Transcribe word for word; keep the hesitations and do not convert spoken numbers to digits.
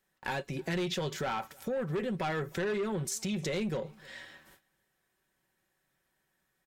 at the N H L Draft, forward ridden by our very own Steve Dangle.